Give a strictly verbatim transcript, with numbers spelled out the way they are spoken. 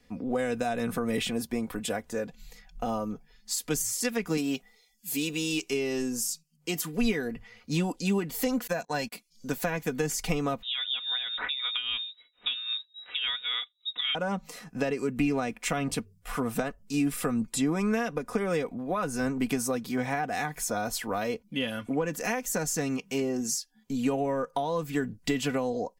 where that information is being projected. Um, specifically, V B is, it's weird. You, you would think that, like, the fact that this came up, that it would be, like, trying to prevent you from doing that, but clearly it wasn't, because, like, you had access, right? Yeah. What it's accessing is your, all of your digital